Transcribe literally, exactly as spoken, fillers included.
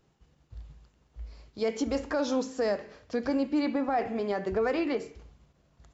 я тебе скажу сэр только не перебивать меня договорились